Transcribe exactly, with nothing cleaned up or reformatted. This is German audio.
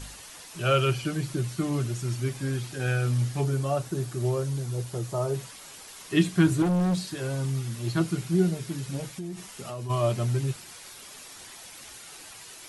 Ja, da stimme ich dir zu. Das ist wirklich ähm, Problematik geworden in letzter Zeit. Ich persönlich, ähm, ich hatte früher natürlich Netflix, aber dann bin ich